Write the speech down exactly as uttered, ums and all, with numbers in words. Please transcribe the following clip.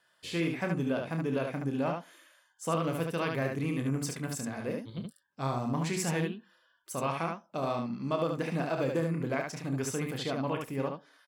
شيء الحمد لله الحمد لله الحمد لله صار لنا فترة قادرين إنه نمسك نفسنا عليه. آه ما هو شيء سهل بصراحة. آه ما بمدحنا أبدا، بالعكس إحنا مقصرين في أشياء مرة كثيرة،